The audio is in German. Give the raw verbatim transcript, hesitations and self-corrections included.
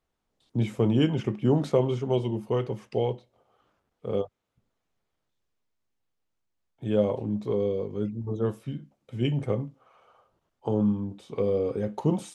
Nicht von jedem. Ich glaube, die Jungs haben sich immer so gefreut auf Sport. Äh, ja, und äh, weil man sich auch viel bewegen kann. Und äh, ja, Kunst